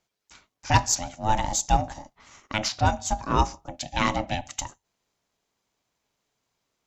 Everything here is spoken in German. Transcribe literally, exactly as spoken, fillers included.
Plötzlich wurde es dunkel, ein Sturm zog auf und die Erde bebte.